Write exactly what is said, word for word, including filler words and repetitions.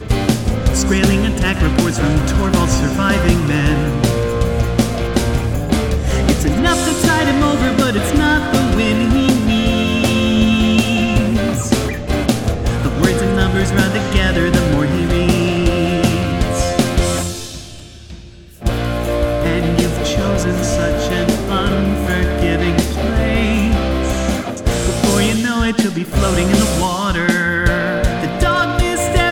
Scrambling attack reports from Torvald's surviving men. It's enough to tide him over, but it's not the win he needs. The words and numbers run together the more he reads. And you've chosen such an unforgiving place. Before you know it, you'll be floating in the water.